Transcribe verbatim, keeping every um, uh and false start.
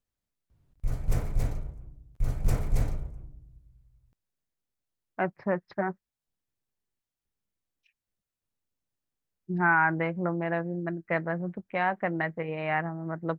अच्छा अच्छा। हाँ देख लो, मेरा भी मन कर रहा था, तो क्या करना चाहिए यार हमें, मतलब